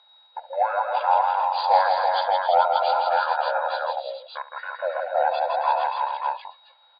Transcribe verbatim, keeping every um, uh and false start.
Science,